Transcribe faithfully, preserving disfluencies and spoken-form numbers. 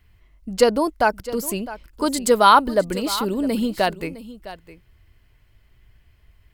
ਜਦੋਂ ਤੱਕ ਤੁਸੀਂ ਕੁੱਝ ਜਵਾਬ ਲੱਭਣੇ ਸ਼ੁਰੂ ਨਹੀਂ ਕਰਦੇ।